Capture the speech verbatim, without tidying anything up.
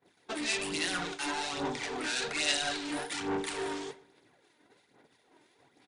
Pick him out again.